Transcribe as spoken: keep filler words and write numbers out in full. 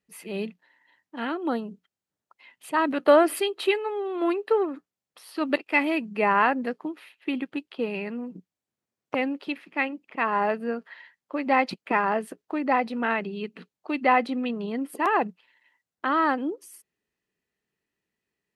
Sério? Ah, mãe, sabe, eu tô sentindo muito sobrecarregada com filho pequeno, tendo que ficar em casa, cuidar de casa, cuidar de marido, cuidar de menino, sabe? Ah, não